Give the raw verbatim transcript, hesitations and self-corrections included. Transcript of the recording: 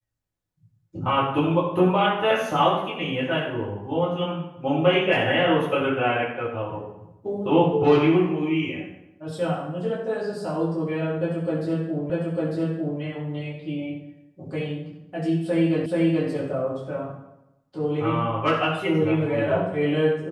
हाँ, तुम तुम बात तो साउथ की नहीं है शायद, वो वो मतलब मुंबई का है ना यार, उसका जो डायरेक्टर था वो, ओ, तो वो बॉलीवुड मूवी है। अच्छा, मुझे लगता है जैसे साउथ वगैरह उनका जो कल्चर पुणे उन्ने की वो कहीं अजीब सा ही कल्चर था उसका। तो लेकिन हाँ बट अच्छी थी स्टोरी मूवी वगैरह वो। थ्रिलर